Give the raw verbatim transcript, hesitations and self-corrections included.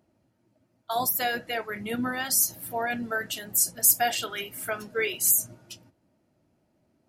Also there were numerous foreign merchants, especially from Greece.